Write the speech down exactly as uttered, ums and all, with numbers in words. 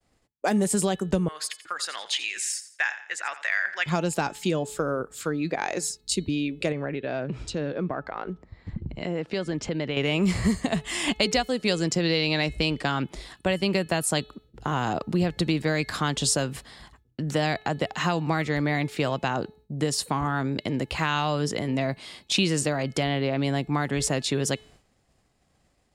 And this is like the most personal cheese that is out there. Like, how does that feel for, for you guys to be getting ready to, to embark on? It feels intimidating. It definitely feels intimidating. And I think, um, but I think that that's like, uh, we have to be very conscious of the, uh, the how Marjorie and Marion feel about this farm and the cows and their cheese is their identity. I mean, like Marjorie said, she was like